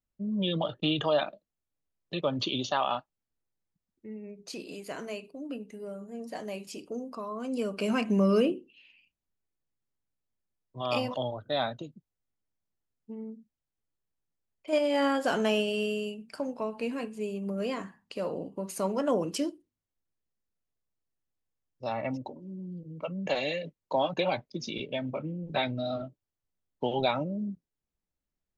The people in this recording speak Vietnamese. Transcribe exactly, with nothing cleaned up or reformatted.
Như mọi khi thôi ạ. Thế còn chị thì sao ạ? Ừ, chị dạo này cũng bình thường, nhưng dạo này chị cũng có nhiều kế hoạch mới. Vâng, Em ồ thế à? Thế, ừ, thế à, dạo này không có kế hoạch gì mới à? Kiểu cuộc sống vẫn ổn chứ? dạ em cũng vẫn thế, có kế hoạch chứ chị, em vẫn đang ờ, cố gắng